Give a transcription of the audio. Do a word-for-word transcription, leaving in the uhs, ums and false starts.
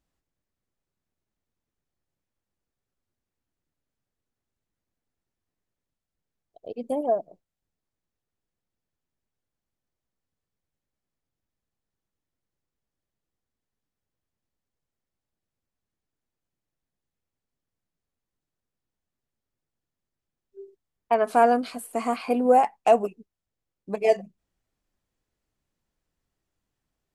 ايه ده؟ انا فعلا حاساها حلوة قوي. بجد.